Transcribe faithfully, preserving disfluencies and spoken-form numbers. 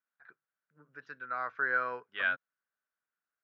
Vincent D'Onofrio. Yes.